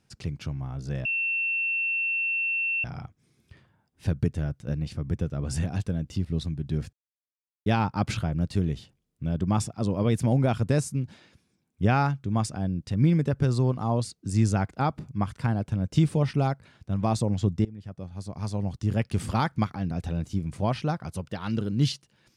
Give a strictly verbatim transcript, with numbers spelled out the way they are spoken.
Das klingt schon mal sehr, ja, verbittert, äh, nicht verbittert, aber sehr alternativlos und bedürftig. Ja, abschreiben, natürlich. Ne, du machst, also, aber jetzt mal ungeachtet dessen, ja, du machst einen Termin mit der Person aus, sie sagt ab, macht keinen Alternativvorschlag, dann warst du auch noch so dämlich, hast du auch noch direkt gefragt, mach einen alternativen Vorschlag, als ob der andere nicht